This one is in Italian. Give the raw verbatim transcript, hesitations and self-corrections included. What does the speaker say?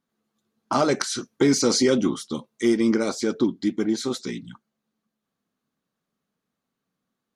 Alex pensa sia giusto e ringrazia tutti per il sostegno.